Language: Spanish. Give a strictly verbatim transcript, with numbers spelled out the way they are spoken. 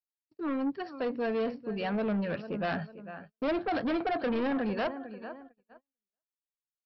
En este momento estoy todavía estudiando en la universidad. ¿Ya listo, ya listo la terminé en realidad?